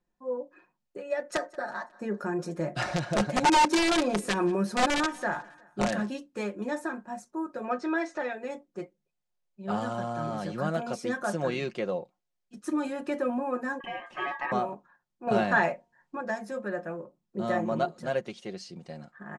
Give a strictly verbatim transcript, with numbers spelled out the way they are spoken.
もうで、やっちゃったっていう感じで。で添乗員さんもその朝にはい。限って、皆さんパスポート持ちましたよねって言わなかったんでああ、すよ。言わな確認かった。しいなかつっもたん言でうす。けど。いつも言うけど、もうなんか、まもう、もう、あ、はい。はい。もう大丈夫だと、みああ、たいにまあ、な、思っちゃ慣う。れてきてるし、みたいな。はい。